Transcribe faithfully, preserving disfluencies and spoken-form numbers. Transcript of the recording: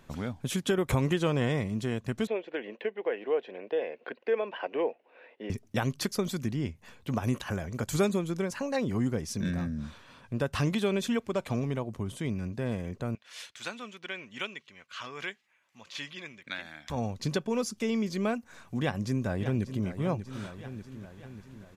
실제로 경기 전에 이제 대표 선수들 인터뷰가 이루어지는데 그때만 봐도 이 양측 선수들이 좀 많이 달라요. 그러니까 두산 선수들은 상당히 여유가 있습니다. 음. 일단 단기전은 실력보다 경험이라고 볼 수 있는데 일단 두산 선수들은 이런 느낌이에요. 가을을 뭐 즐기는 느낌. 네. 어, 진짜 보너스 게임이지만 우리 안 진다 이런 느낌이고요. 이런 느낌이야, 이런 느낌이야, 이런 느낌이야.